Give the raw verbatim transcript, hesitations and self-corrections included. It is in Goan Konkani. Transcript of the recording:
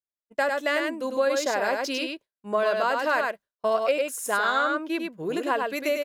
फ्रांसांतल्यान दुबय शाराची मळबाधार हो एक सामकी भूल घालपी देख